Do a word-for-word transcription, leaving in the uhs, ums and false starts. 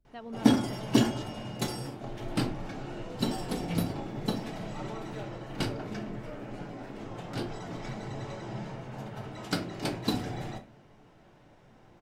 That will not be such a